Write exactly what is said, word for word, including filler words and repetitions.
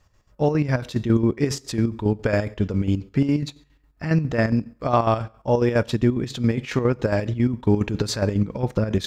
all you have to do is to go back to the main page, and then uh, all you have to do is to make sure that you go to the setting of the